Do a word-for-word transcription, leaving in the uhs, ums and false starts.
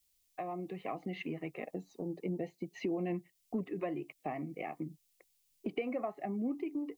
ähm, durchaus eine schwierige ist und Investitionen gut überlegt sein werden. Ich denke, was ermutigend